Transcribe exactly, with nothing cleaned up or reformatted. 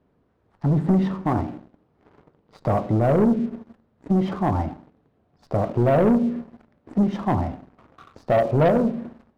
and we finish high. Start low, finish high. Start low, finish high. Start low,